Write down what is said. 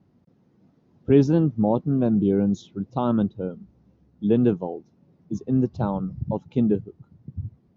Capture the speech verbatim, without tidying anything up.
President Martin Van Buren's retirement home, Lindenwold, is in the town of Kinderhook.